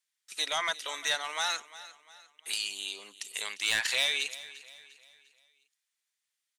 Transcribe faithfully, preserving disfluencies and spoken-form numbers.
kilómetros un día normal y un, un día heavy.